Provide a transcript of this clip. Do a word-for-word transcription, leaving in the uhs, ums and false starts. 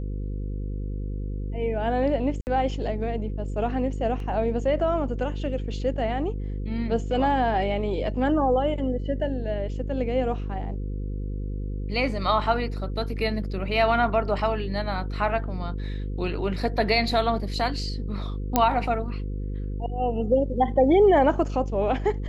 ايوه انا نفسي بقى اعيش الاجواء دي، فالصراحه نفسي اروحها قوي، بس هي طبعا ما تطرحش غير في الشتاء يعني. امم بس طبعا. انا يعني اتمنى والله ان الشتاء الشتاء اللي جاي اروحها يعني. لازم اه حاولي تخططي كده انك تروحيها، وانا برضو احاول ان انا اتحرك وما وال- والخطه الجايه ان شاء الله ما تفشلش واعرف اروح. اه بالظبط، محتاجين ناخد خطوه بقى.